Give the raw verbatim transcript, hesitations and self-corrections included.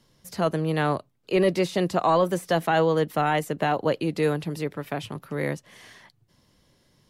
Tell them, you know, in addition to all of the stuff I will advise about what you do in terms of your professional careers,